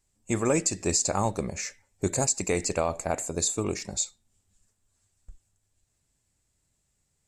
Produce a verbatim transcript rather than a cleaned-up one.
He related this to Algamish, who castigated Arkad for this foolishness.